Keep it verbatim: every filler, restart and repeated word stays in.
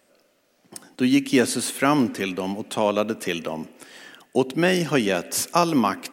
Då gick Jesus fram till dem och talade till dem. Åt mig har getts all makt